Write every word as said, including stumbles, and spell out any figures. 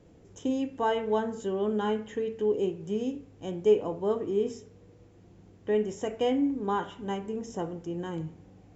T five one zero nine three two eight D and date of birth is twenty second March nineteen seventy nine